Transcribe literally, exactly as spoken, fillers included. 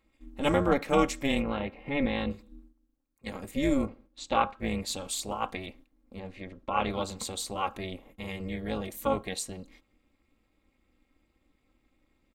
And I remember a coach being like, hey man, you know, if you stopped being so sloppy, you know, if your body wasn't so sloppy and you really focused, then